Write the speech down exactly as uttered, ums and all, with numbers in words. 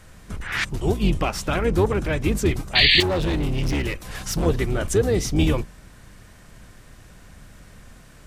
Ну и по старой доброй традиции ай-приложение недели. Смотрим на цены, смеем.